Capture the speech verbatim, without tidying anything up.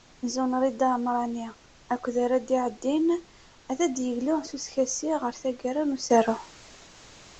Zun Rida Amrani akked ara d-iɛeddin ad d-yeglu s uskasi ɣer taggara n usaru.